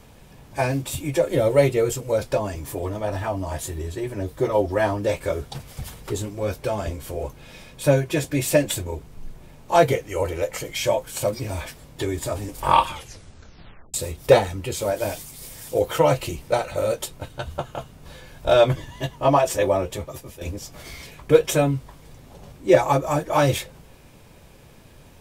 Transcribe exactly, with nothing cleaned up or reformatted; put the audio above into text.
And you don't, you know, a radio isn't worth dying for, no matter how nice it is. Even a good old round Echo isn't worth dying for. So just be sensible. I get the odd electric shock, so you know, doing something, ah, say damn, just like that, or crikey, that hurt. um, I might say one or two other things, but um, yeah, I, I, I